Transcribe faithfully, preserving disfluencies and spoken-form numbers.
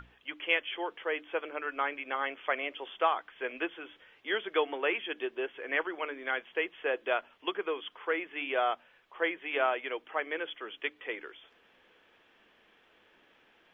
You can't short trade seven hundred ninety-nine financial stocks. And this is, years ago, Malaysia did this, and everyone in the United States said, uh, look at those crazy, uh, crazy, uh, you know, prime ministers, dictators.